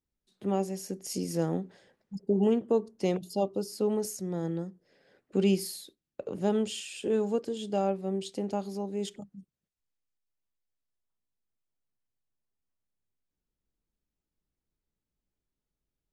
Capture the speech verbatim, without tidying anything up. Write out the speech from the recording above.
tomares essa decisão. Passou muito pouco tempo, só passou uma semana. Por isso, vamos, eu vou-te ajudar, vamos tentar resolver as coisas.